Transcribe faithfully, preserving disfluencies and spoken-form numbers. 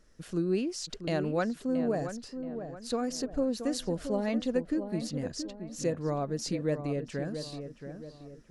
Flew east, and one flew west. So I suppose this will fly into the cuckoo's nest, said Rob as he read the address.